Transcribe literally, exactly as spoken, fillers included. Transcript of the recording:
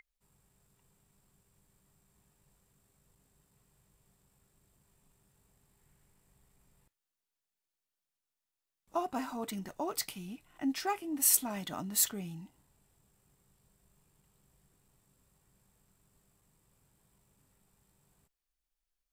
Or by holding the Alt key and dragging the slider on the screen.